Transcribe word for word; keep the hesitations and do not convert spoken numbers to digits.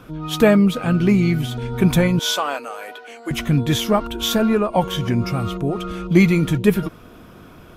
Stems and leaves contain cyanide, which can disrupt cellular oxygen transport, leading to difficult